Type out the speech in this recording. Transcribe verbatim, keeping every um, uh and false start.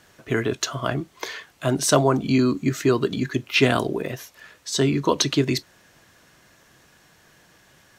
period of time, and someone you, you feel that you could gel with. So you've got to give these